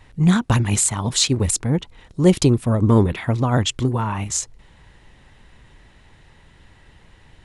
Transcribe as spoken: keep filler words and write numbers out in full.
"Not by myself," she whispered, lifting for a moment her large blue eyes.